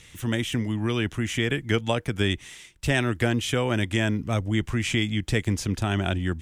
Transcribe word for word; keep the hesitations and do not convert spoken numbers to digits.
information. We really appreciate it. Good luck at the Tanner Gun Show. And again, uh, we appreciate you taking some time out of your